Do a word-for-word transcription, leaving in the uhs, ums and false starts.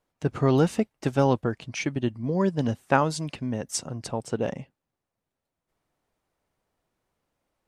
The prolific developer contributed more than a thousand commits until today.